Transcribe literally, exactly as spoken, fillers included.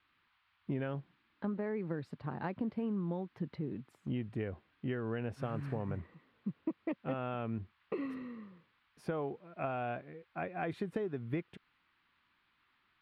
You know? I'm very versatile. I contain multitudes. You do. You're a Renaissance woman. um, so uh, I, I should say the victory